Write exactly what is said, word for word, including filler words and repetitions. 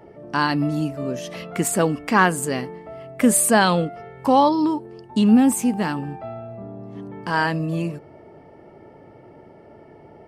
Há amigos que são casa, que são colo e mansidão. Há amigos